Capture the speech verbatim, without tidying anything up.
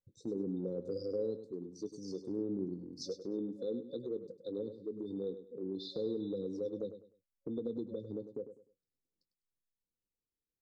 والبهارات والزيت الزيتون والزيتون، فاهم، أجود أنواع الحاجات دي هناك، والشاي الزردة، كل ده بيتباع هناك.